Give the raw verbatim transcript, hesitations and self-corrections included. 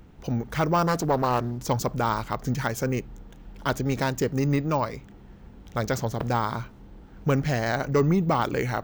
ผมคาดว่าน่าจะประมาณสองสัปดาห์ครับถึงจะหายสนิทอาจจะมีการเจ็บนิดๆหน่อยหลังจากสองสัปดาห์เหมือนแผลโดนมีดบาดเลยครับ